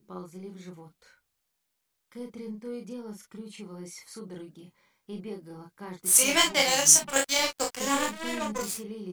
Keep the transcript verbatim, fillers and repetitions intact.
ползли в живот. Кэтрин то и дело скрючивалась в судороги и бегала каждый день.